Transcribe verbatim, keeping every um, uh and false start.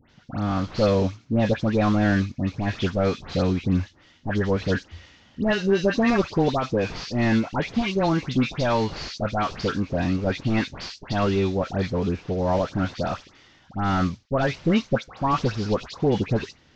Um, so, yeah, definitely get on there and, and cast your vote so you can have your voice heard. Now, the, the thing that was cool about this, and I can't go into details about certain things, I can't tell you what I voted for, all that kind of stuff. Um, but I think the process is what's cool, because